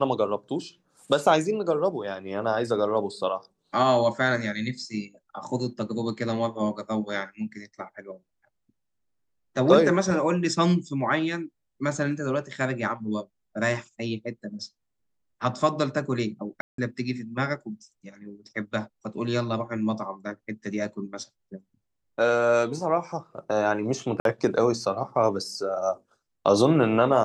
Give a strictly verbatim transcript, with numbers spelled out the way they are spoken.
ما جربتوش، بس عايزين نجربه يعني، انا عايز اجربه الصراحه. اه هو فعلا يعني نفسي اخد التجربة كده مرة واجربه، يعني ممكن يطلع حلو. طب وانت طيب مثلا قول لي صنف معين، مثلا انت دلوقتي خارج يا عم بره، رايح في اي حتة مثلا، هتفضل تاكل ايه؟ او اكله بتيجي في دماغك وبت... يعني وبتحبها، فتقول يلا روح المطعم ده الحته دي اكل مثلا. أه بصراحه، آه، يعني مش متاكد قوي الصراحه، بس آه، اظن ان انا